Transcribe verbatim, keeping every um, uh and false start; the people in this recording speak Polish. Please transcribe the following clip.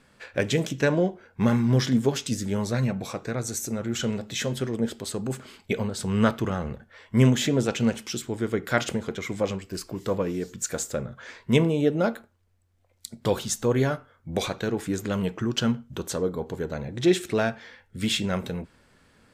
Dzięki temu mam możliwości związania bohatera ze scenariuszem na tysiące różnych sposobów i one są naturalne. Nie musimy zaczynać w przysłowiowej karczmie, chociaż uważam, że to jest kultowa i epicka scena. Niemniej jednak to historia bohaterów jest dla mnie kluczem do całego opowiadania. Gdzieś w tle wisi nam ten